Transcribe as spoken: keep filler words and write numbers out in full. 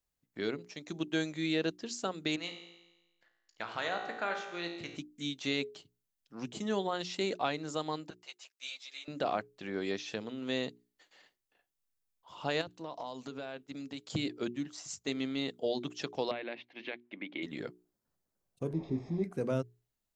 yapıyorum. Çünkü bu döngüyü yaratırsam beni ya hayata karşı böyle tetikleyecek, rutini olan şey aynı zamanda tetikleyiciliğini de arttırıyor yaşamın ve hayatla aldı verdiğimdeki ödül sistemimi oldukça kolaylaştıracak gibi geliyor. Tabii kesinlikle ben